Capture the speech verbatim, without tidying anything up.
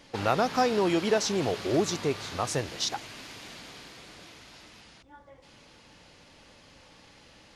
ななかいの呼び出しにも応じてきませんでした。